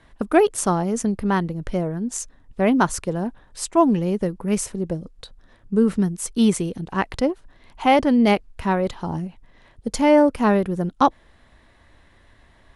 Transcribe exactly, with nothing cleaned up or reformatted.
Of great size and commanding appearance, very muscular, strongly though gracefully built, movements easy and active, head and neck carried high, the tail carried with an up